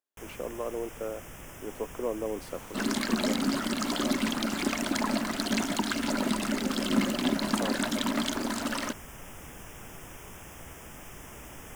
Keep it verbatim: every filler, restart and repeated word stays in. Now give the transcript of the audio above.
ان شاء الله انا وانت نتوكلوا على الله ونسافر.